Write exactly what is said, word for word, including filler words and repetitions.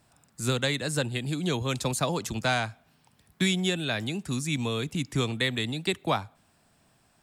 giờ đây đã dần hiện hữu nhiều hơn trong xã hội chúng ta. Tuy nhiên là những thứ gì mới thì thường đem đến những kết quả